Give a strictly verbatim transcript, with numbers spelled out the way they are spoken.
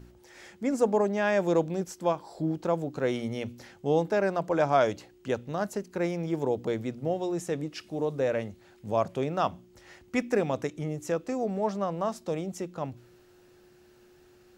Він забороняє виробництво хутра в Україні. Волонтери наполягають, п'ятнадцять країн Європи відмовилися від шкуродерень. Варто і нам. Підтримати ініціативу можна на сторінці кампанії.